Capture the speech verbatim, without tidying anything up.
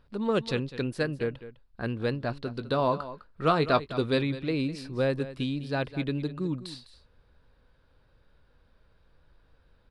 The merchant consented, and went after the dog right up to the very place where the thieves had hidden the goods.